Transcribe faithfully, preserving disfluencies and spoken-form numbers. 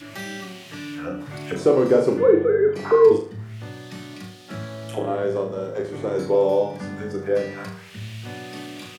If someone got some eyes on the exercise ball, some things like that.